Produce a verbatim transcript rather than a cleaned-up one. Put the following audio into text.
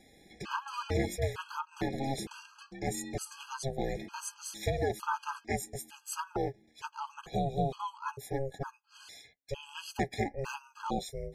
Einer von ihnen kommt geworfen. Es ist wieder soweit. Fina Vater, es ist Dezember. Ich hab auch mit Ho Ho Ho anfangen können. Die Lichterketten hängen draußen.